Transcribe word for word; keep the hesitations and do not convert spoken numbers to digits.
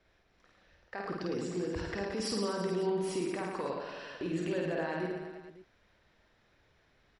Kako to izgleda? Kakvi su mladi glumci? Kako izgleda raditi?